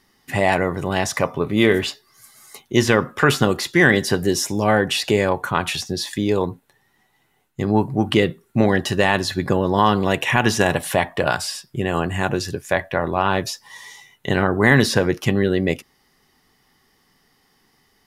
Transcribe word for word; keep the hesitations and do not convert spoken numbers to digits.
had over the last couple of years is our personal experience of this large-scale consciousness field. And we'll, we'll get more into that as we go along. Like, how does that affect us, you know, and how does it affect our lives? And our awareness of it can really make